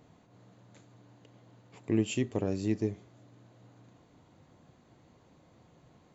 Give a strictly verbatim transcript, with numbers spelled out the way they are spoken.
включи паразиты